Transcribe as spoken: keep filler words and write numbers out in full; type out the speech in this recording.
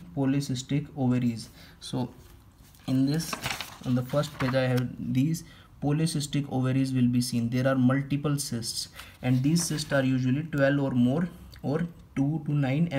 polycystic ovaries. So in this, on the first page, I have these polycystic ovaries will be seen. There are multiple cysts, and these cysts are usually twelve or more, or two to nine